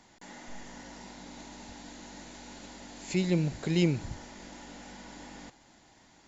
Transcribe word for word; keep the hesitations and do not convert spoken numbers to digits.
фильм клим